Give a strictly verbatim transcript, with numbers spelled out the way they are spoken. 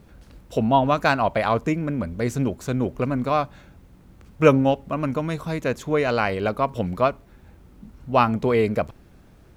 ผมมองว่าการออกไปเอาติ้งมันเหมือนไปสนุกสนุกแล้วมันก็เปลืองงบแล้วมันก็ไม่ค่อยจะช่วยอะไรแล้วก็ผมก็วางตัวเองกับ